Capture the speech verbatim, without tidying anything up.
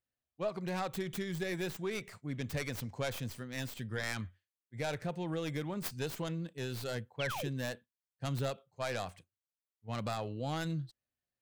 Welcome to How To Tuesday this week. We've been taking some questions from Instagram. We got a couple of really good ones. This one is a question that comes up quite often. You want to buy one